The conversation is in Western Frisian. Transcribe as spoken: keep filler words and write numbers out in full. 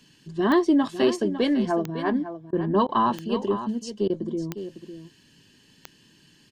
Woansdei noch feestlik binnen helle waarden, wurde no ôf fierdrûch yn it skeabedriuw.